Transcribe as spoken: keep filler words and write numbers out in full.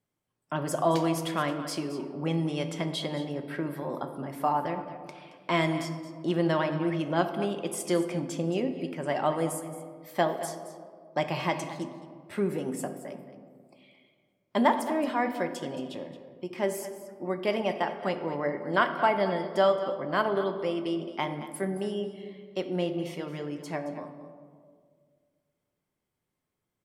I was always trying to win the attention and the approval of my father. And even though I knew he loved me, it still continued because I always felt like I had to keep proving something. And that's very hard for a teenager because we're getting at that point where we're not quite an adult, but we're not a little baby. And for me, it made me feel really terrible.